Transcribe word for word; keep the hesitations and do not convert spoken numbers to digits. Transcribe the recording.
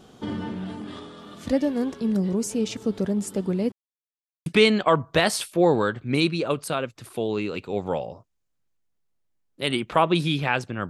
Fredonând imnul Rusiei și fluturând steguleț. Been our best forward, maybe outside of Toffoli, like overall. And he, probably he has been our